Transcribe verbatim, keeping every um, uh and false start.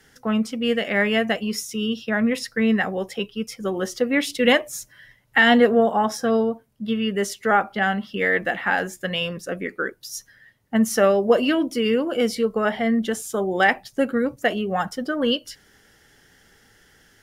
It's going to be the area that you see here on your screen that will take you to the list of your students. And it will also give you this drop down here that has the names of your groups. And so what you'll do is you'll go ahead and just select the group that you want to delete.